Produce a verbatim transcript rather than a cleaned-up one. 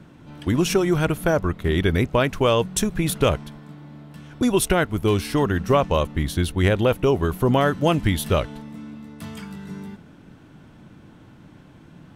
We will show you how to fabricate an eight by twelve two-piece duct. We will start with those shorter drop-off pieces we had left over from our one-piece duct.